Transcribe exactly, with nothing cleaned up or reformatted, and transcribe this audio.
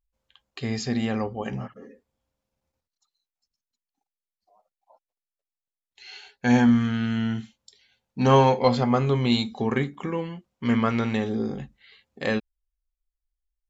¿Qué sería lo bueno? Em, no, o sea, mando mi currículum, me mandan el,